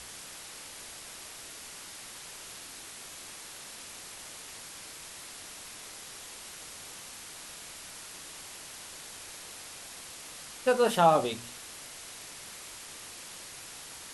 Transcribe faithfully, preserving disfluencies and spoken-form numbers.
এটা তো স্বাভাবিক।